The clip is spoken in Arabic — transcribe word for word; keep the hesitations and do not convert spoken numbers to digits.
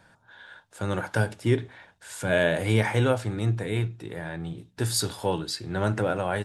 فانا رحتها كتير. فهي حلوة في ان انت ايه بت- يعني تفصل خالص. انما انت بقى لو عايز